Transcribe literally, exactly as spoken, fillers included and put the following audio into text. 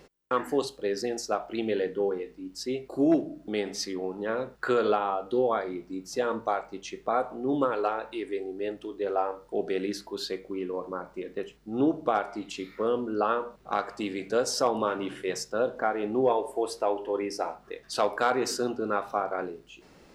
Am fost prezenți la primele două ediții cu mențiunea că la a doua ediție am participat numai la evenimentul de la Obeliscul Secuilor Martiri. Deci nu participăm la activități sau manifestări care nu au fost autorizate sau care sunt în afara legii.